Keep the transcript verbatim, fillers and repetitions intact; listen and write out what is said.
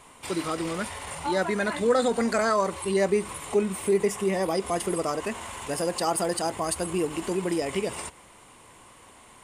को दिखा दूंगा मैं। ये अभी मैंने थोड़ा सा ओपन करा है और ये अभी कुल फीट इसकी है भाई पाँच फीट बता रहे थे। वैसे अगर चार साढ़े चार पाँच तक भी होगी तो भी बढ़िया है, ठीक है।